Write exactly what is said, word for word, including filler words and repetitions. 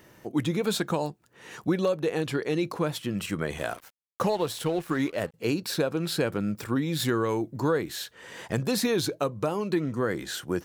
Would you give us a call? We'd love to answer any questions you may have. Call us toll-free at eight seven seven, three zero, GRACE. And this is Abounding Grace with